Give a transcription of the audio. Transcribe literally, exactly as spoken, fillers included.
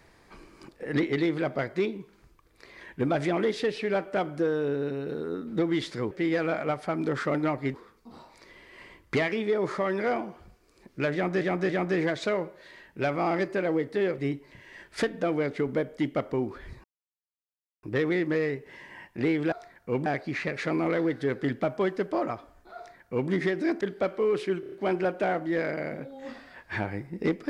Élève la partie. Le m'avions laissé sur la table de, de bistrot. Puis il y a la, la femme de Chaudron qui... Puis arrivé au Chaudron, l'avion déjà, déjà, déjà sort, l'avant arrêté la voiture, dit « Faites dans la voiture, ben petit papou. » Ben oui, mais livre là, au bas qui cherchait dans la voiture, puis le papa n'était pas là. Obligé de rester le papa sur le coin de la table. Euh... Ah, et